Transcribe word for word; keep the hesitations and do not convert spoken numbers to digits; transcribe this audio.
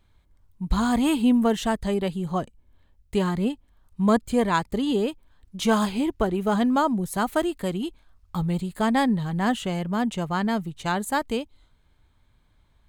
ભારે હિમવર્ષા થઈ રહી હોય ત્યારે મધ્યરાત્રિએ જાહેર પરિવહનમાં મુસાફરી કરી અમેરિકાના નાના શહેરમાં જવાના વિચાર સાથે